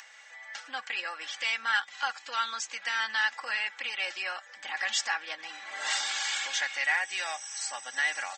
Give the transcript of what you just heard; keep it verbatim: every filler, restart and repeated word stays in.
No prije ovih tema, aktualnosti dana koje je priredio Dragan Štavljanin. Slušate radio Slobodna Evropa.